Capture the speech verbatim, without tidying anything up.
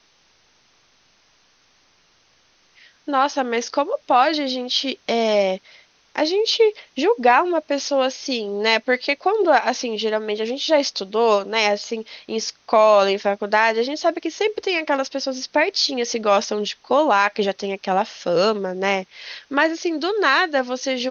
Nossa, mas como pode a gente, é, a gente julgar uma pessoa assim, né? Porque quando, assim, geralmente a gente já estudou, né? Assim, em escola, em faculdade, a gente sabe que sempre tem aquelas pessoas espertinhas que gostam de colar, que já tem aquela fama, né? Mas assim, do nada você